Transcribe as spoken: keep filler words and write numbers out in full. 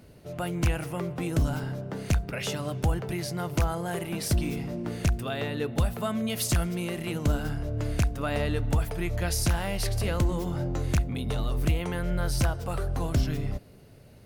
По нервам била, прощала боль, признавала риски. Твоя любовь во мне все мирила. Твоя любовь, прикасаясь к телу, меняла время на запах кожи.